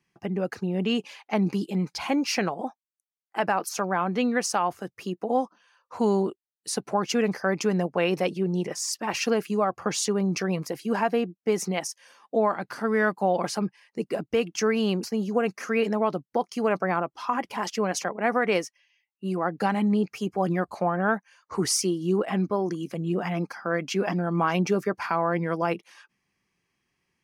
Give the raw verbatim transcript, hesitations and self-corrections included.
into a community and be intentional about surrounding yourself with people who support you and encourage you in the way that you need, especially if you are pursuing dreams. If you have a business or a career goal or some like a big dream, something you want to create in the world, a book you want to bring out, a podcast you want to start, whatever it is, you are going to need people in your corner who see you and believe in you and encourage you and remind you of your power and your light.